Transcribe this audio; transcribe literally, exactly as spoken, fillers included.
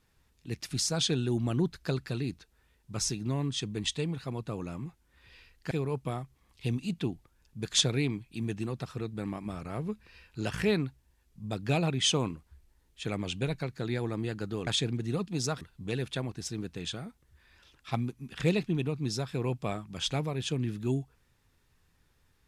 לתפיסה של לאומנות כלכלית בסגנון שבין שתי מלחמות העולם, כך אירופה המעיטו בקשרים עם מדינות אחרות במערב, לכן בגל הראשון של המשבר הכלכלי העולמי הגדול, כאשר מדינות מזרח ב-אלף תשע מאות עשרים ותשע, חלק ממדינות מזרח אירופה בשלב הראשון נפגעו